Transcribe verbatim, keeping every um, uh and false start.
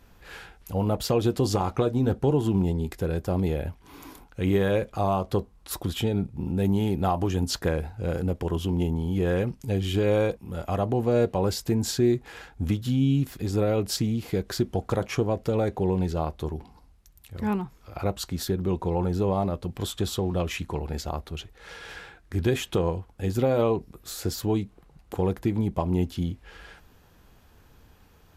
On napsal, že to základní neporozumění, které tam je, je, a to skutečně není náboženské neporozumění, je, že Arabové, Palestinci vidí v Izraelcích jaksi pokračovatelé kolonizátorů. Ano. Arabský svět byl kolonizován a to prostě jsou další kolonizátoři. Kdežto Izrael se svojí kolektivní pamětí